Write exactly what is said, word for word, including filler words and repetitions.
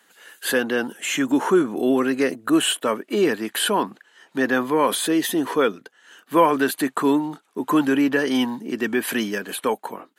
sedan den tjugosjuårige Gustav Eriksson med en vasa i sin sköld valdes till kung och kunde rida in i det befriade Stockholm.